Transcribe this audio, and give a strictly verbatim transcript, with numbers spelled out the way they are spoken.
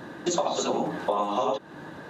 It's possible for